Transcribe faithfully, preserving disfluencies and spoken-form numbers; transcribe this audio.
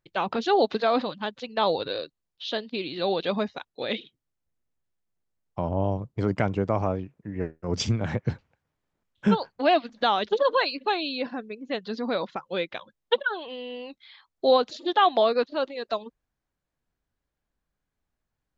到，可是我不知道为什么它进到我的身体里之后，我就会反胃。哦，你会感觉到它鱼游进来了。就我也不知道，就是会会很明显，就是会有反胃感。就像嗯，我吃到某一个特定的东西。